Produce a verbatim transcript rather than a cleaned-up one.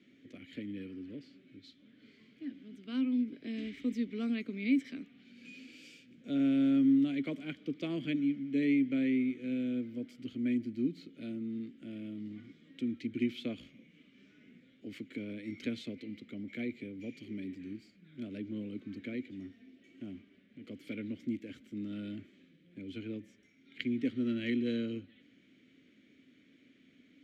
Ik had eigenlijk geen idee wat het was. Dus. Ja, want waarom uh, vond u het belangrijk om hierheen te gaan? Um, nou, ik had eigenlijk totaal geen idee bij uh, wat de gemeente doet. En um, toen ik die brief zag of ik uh, interesse had om te komen kijken wat de gemeente doet. Ja, leek me wel leuk om te kijken, maar ja, ik had verder nog niet echt een... Uh, ja, hoe zeg je dat? Ik ging niet echt met een hele